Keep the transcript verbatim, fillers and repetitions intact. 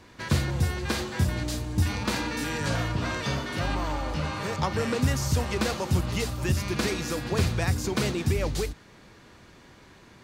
I reminisce so you never forget this. The days are way back, so many bear witness.